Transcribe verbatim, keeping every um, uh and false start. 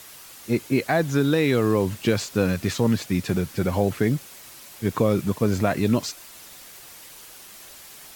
it, it adds a layer of just uh, dishonesty to the to the whole thing, because because it's like you're not